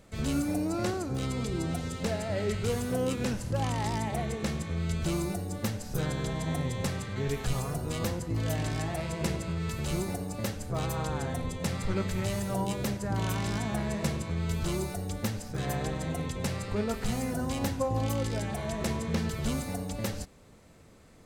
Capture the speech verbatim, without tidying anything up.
Quello che non mi dai, tu sei quello che non vorrei.